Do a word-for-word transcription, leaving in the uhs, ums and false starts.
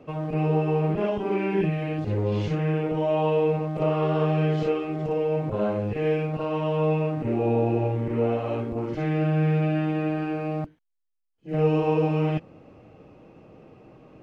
荣耀归于救世王，诞生充满天堂，永远不止。